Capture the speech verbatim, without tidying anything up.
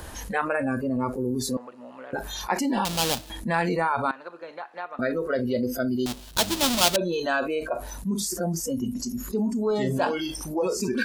n'amala n'agenda n'akola oluusi n'omulimu omulala ate n'amala n'alira abaana n'aba nga alina okulabirira ne famire ye ate nammwe abali eno abeeka mutusikamu ssente mpitirifu temutuweeza